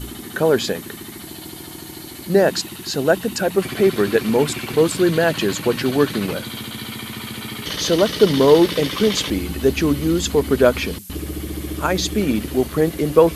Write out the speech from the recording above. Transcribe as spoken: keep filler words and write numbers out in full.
Color sync. Next, select the type of paper that most closely matches what you're working with. Select the mode and print speed that you'll use for production. High speed will print in both